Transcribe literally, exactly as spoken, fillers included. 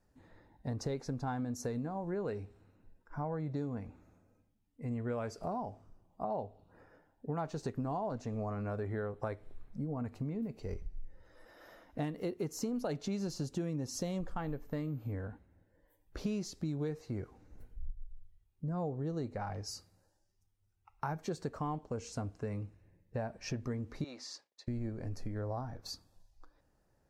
And take some time and say, no, really, how are you doing? And you realize, oh, oh, we're not just acknowledging one another here, like you want to communicate. And it, it seems like Jesus is doing the same kind of thing here. Peace be with you. No, really, guys, I've just accomplished something that should bring peace to you and to your lives.